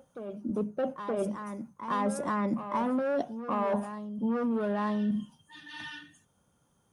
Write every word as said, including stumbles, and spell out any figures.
depicted as an ally of Wolverine.